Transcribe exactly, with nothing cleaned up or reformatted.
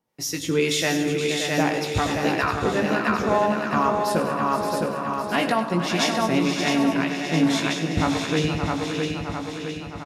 a situation that is probably not within her control. Um, so, um, so um, I don't think she should say anything. I think she should probably, probably, probably.